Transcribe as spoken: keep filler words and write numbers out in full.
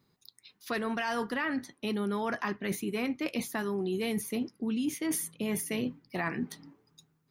Fue nombrado Grant en honor al presidente estadounidense Ulysses S. Grant.